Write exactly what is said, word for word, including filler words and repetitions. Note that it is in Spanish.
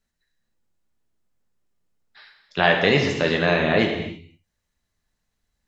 La de tenis está llena de aire.